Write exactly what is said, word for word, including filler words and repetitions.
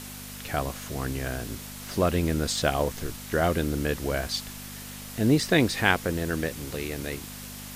California and flooding in the south or drought in the Midwest. And these things happen intermittently, and they